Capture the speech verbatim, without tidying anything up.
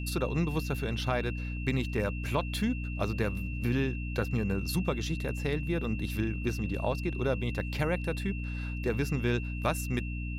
oder unbewusst dafür entscheidet, bin ich der Plot-Typ, also der will, dass mir eine super Geschichte erzählt wird und ich will wissen, wie die ausgeht, oder bin ich der Character-Typ, der wissen will, was mit